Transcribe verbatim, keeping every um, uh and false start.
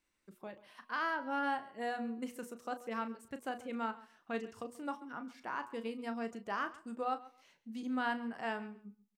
Gefreut. Aber, ähm, nichtsdestotrotz, wir haben das Pizzathema heute trotzdem noch am Start. Wir reden ja heute da drüber, wie man, ähm